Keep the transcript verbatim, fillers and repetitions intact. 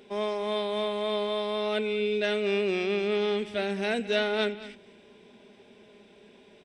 ضالا فهدى